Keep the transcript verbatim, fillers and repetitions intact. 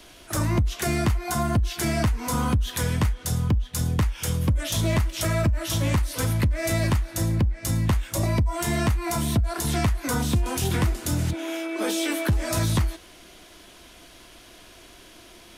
Ручки, ручки, ручки, вишні, черешні, сливки, у моєму серці назавжди листівки, листівки.